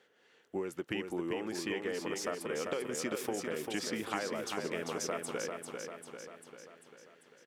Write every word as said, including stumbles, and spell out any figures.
Whereas the people who only see a game on a Saturday, or don't even see the full game, just see highlights from a game on a Saturday,